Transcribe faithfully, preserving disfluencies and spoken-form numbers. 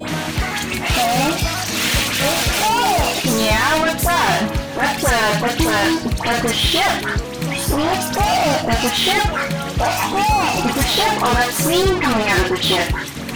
Yeah, what's that? That's a, that's a, that's a ship. That's a ship. It's a ship. Oh, that's steam coming out of the ship.